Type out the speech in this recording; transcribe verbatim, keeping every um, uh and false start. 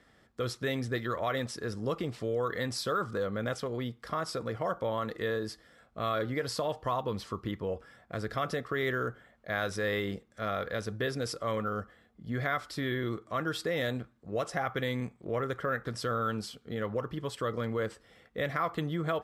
those things that your audience is looking for and serve them. And that's what we constantly harp on is uh, you got to solve problems for people. As a content creator, as a uh, as a business owner, you have to understand what's happening, what are the current concerns, you know, what are people struggling with, and how can you help